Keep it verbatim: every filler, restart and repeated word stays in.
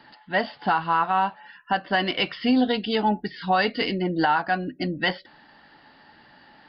Westsahara hat seine Exilregierung bis heute in den Lagern in West